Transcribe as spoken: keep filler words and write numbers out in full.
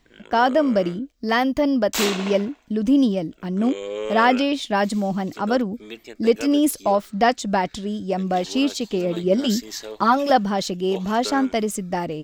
ಕಾದಂಬರಿ ಲ್ಯಾಂಥನ್ ಬಥೇರಿಯಲ್ ಲುಧಿನಿಯಲ್ ಅನ್ನು ರಾಜೇಶ್ ರಾಜಮೋಹನ್ ಅವರು ಲಿಟನೀಸ್ ಆಫ್ ಡಚ್ ಬ್ಯಾಟರಿ ಎಂಬ ಶೀರ್ಷಿಕೆಯಡಿಯಲ್ಲಿ ಆಂಗ್ಲ ಭಾಷೆಗೆ ಭಾಷಾಂತರಿಸಿದ್ದಾರೆ.